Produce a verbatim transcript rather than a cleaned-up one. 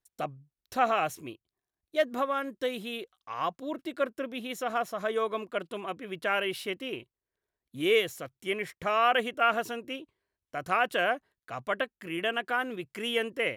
स्तब्धः अस्मि यत् भवान् तैः आपूर्तिकर्तृभिः सह सहयोगं कर्तुम् अपि विचारयिष्यति, ये सत्यनिष्ठारहिताः सन्ति तथा च कपटक्रीडनकान् विक्रीयन्ते।